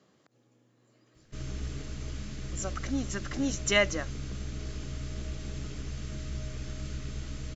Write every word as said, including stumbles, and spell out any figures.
заткнись заткнись дядя